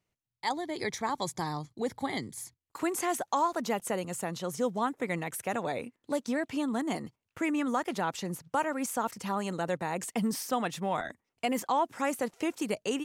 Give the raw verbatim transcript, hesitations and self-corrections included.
Elevate your travel style with Quince. Quince has all the jet-setting essentials you'll want for your next getaway, like European linen, premium luggage options, buttery soft Italian leather bags, and so much more. And is all priced at fifty to eighty